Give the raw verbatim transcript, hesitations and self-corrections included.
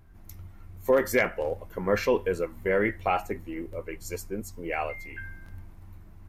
For example, a commercial is a very plastic view of existence reality.